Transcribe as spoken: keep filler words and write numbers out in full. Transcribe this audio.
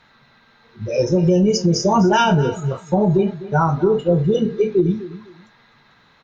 Des organismes semblables sont fondés dans d'autres villes et pays.